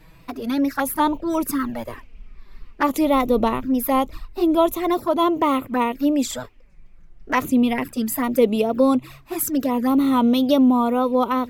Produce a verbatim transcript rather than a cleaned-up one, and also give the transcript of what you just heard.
عادی نمیخواستن قورتم بدن. وقتی رعد و برق میزد انگار تن خودم برق برقی میشد. وقتی میرفتیم سمت بیابون حس میکردم همه مارا و عقرب